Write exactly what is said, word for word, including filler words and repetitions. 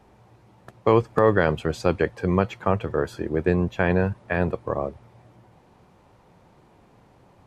Both programs were subject to much controversy within China and abroad.